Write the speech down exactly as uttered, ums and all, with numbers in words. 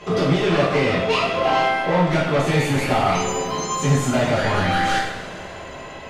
ちょっと見るだけ。音楽はセンスですか。センスないかと思います。